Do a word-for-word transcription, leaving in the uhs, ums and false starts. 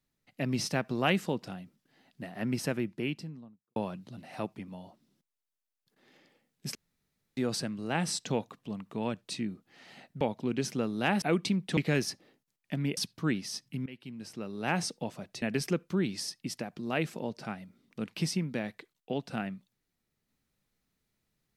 And mi stap life all time, na and mi save baitin lon God lon help me more. This Dios em last talk lon God too. Bok lo this la last outim talk because and me as priest in making this la last offer to. Now this la priest is stap life all time. Lon kiss him back all time.